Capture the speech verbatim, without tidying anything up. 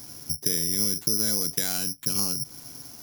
对，因为我坐在我家正好